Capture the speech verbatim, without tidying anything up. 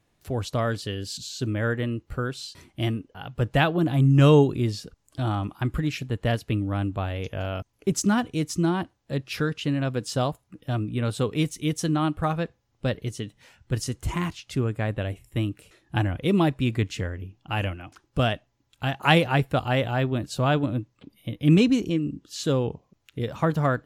four stars is Samaritan Purse, and uh, but that one I know is um, I'm pretty sure that that's being run by. Uh, it's not. It's not a church in and of itself. Um, you know, so it's it's a nonprofit, but it's a but it's attached to a guy that I think I don't know. It might be a good charity. I don't know, but I I I felt I I went so I went and maybe in so. Heart to Heart